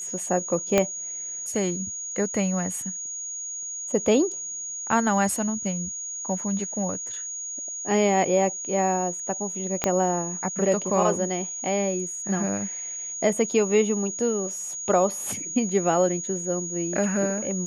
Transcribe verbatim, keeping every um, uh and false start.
se você sabe qual que é. Sei, eu tenho essa. Você tem? Ah, não, essa eu não tenho. Confundi com outra. Ah, É, a- é, a, é a- você tá confundindo com aquela A branca e rosa, protocolo. né? É isso, não. Aham, Essa aqui eu vejo muitos prós de Valorant usando e, tipo, aham. é